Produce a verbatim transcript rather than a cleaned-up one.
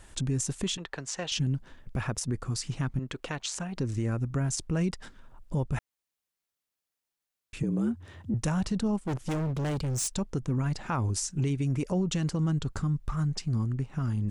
to be a sufficient concession, perhaps because he happened to catch sight of the other brass plate, or perhaps humor, darted off with the old lady and stopped at the right house, leaving the old gentleman to come panting on behind.